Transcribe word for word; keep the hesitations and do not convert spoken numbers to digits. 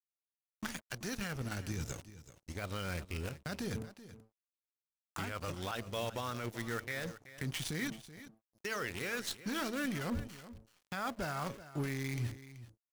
I did have an idea, though. You got an idea? I did. You have a light bulb on over your head? Can't you see it? There it is. Yeah, there you go. How about we